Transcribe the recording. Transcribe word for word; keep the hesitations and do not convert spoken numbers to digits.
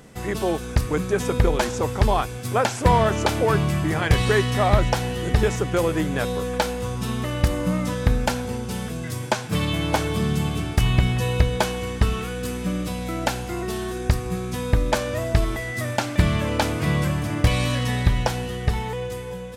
People with disabilities. So come on, let's throw our support behind a great cause, the Disability Network.